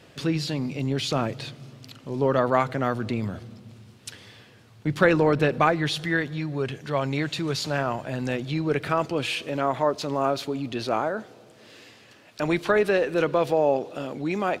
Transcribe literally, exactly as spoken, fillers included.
pleasing in your sight, O Lord, our rock and our redeemer. We pray, Lord, that by your Spirit you would draw near to us now and that you would accomplish in our hearts and lives what you desire. And we pray that, that above all, uh, we might